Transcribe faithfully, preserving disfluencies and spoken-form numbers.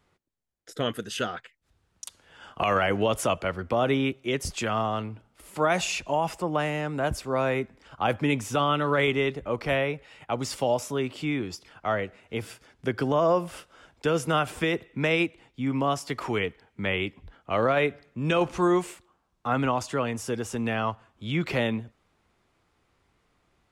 It's time for the shock. All right, what's up, everybody? It's John, fresh off the lam. That's right. I've been exonerated, okay? I was falsely accused. All right, if the glove does not fit, mate, you must acquit, mate. All right? No proof. I'm an Australian citizen now. You can